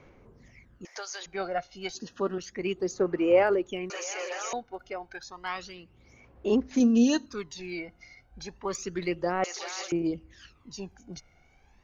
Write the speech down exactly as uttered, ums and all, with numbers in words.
e todas as biografias que foram escritas sobre ela e que ainda serão, porque é um personagem infinito de, de possibilidades de, de, de